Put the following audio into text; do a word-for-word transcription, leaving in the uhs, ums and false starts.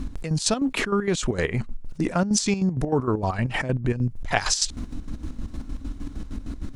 In some curious way, the unseen borderline had been passed.